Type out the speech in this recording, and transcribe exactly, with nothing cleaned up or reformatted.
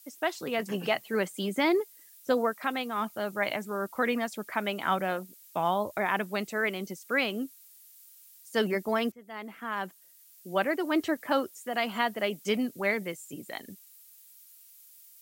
especially as we get through a season. So we're coming off of, right, as we're recording this, we're coming out of fall or out of winter and into spring. So you're going to then have, what are the winter coats that I had that I didn't wear this season?